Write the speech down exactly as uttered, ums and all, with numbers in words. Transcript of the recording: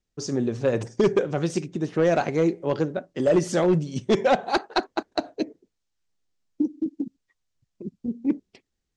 الموسم اللي فات فمسك كده شويه راح جاي واخد ده الهلال السعودي